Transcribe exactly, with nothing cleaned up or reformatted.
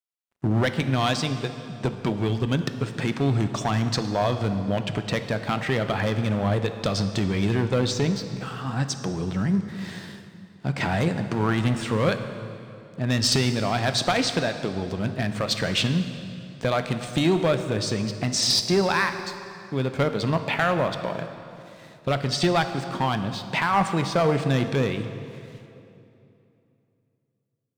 recognising that the bewilderment of people who claim to love and want to protect our country are behaving in a way that doesn't do either of those things. Oh, that's bewildering. Okay, and breathing through it, and then seeing that I have space for that bewilderment and frustration, that I can feel both of those things and still act with a purpose. I'm not paralysed by it, but I can still act with kindness, powerfully so if need be,